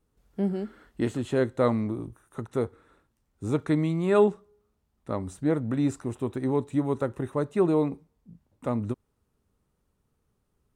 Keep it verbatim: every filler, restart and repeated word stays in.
Угу. Если человек там как-то закаменел, там смерть близкого, что-то, и вот его так прихватил, и он там